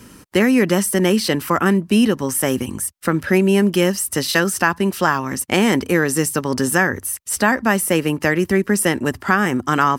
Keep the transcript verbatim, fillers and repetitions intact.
They're your destination for unbeatable savings, from premium gifts to show-stopping flowers and irresistible desserts. Start by saving thirty-three percent with Prime on all